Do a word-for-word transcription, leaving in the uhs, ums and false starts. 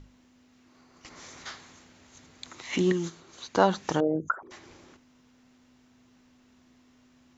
фильм стартрек